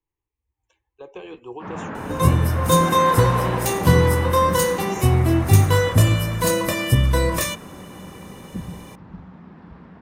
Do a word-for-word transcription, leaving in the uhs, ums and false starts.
La période de rotation